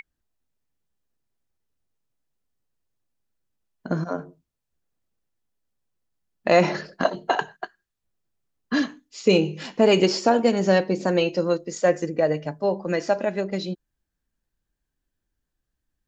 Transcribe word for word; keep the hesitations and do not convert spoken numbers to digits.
Aham. É, sim. Peraí, deixa eu só organizar meu pensamento. Eu vou precisar desligar daqui a pouco, mas só para ver o que a gente